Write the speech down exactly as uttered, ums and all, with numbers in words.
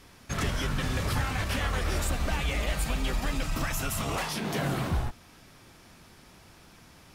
Digging in the crown I carry, so bow your heads when you're in the presence of legendary.